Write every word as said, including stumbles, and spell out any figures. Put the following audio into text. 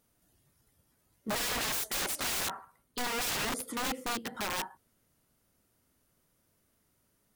They were spaced out in lanes three feet apart.